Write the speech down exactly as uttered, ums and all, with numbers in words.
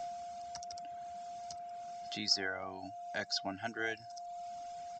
G zero X one hundred